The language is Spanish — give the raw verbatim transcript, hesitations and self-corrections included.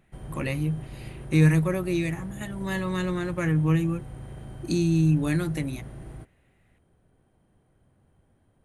colegio. Y yo recuerdo que yo era malo, malo, malo, malo para el voleibol. Y bueno, tenía